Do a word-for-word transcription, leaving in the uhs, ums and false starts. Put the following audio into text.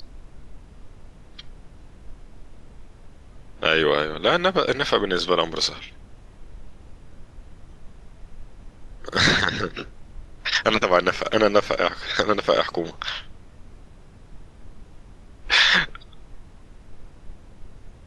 ايوه ايوه، لا النفق النفق بالنسبه لي امر سهل. انا تبع النفق، انا نفق انا نفق حكومه.